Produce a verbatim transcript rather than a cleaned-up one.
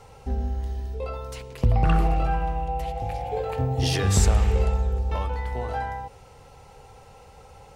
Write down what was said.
Je sens en toi.